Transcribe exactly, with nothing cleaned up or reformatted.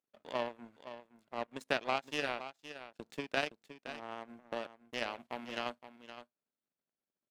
um, um, I missed that last year. Last year, the toothache, toothache. Um, but yeah, I'm, I'm, you know, I'm, you know.